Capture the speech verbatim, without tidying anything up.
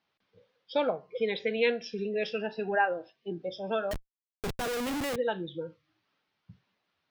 Solo quienes tenían sus ingresos asegurados en pesos oro estaban libres de la misma.